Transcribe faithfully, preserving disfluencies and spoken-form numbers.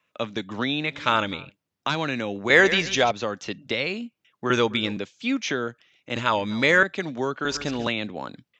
of the green economy. I want to know where these jobs are today, where they'll be in the future, and how American workers can land one.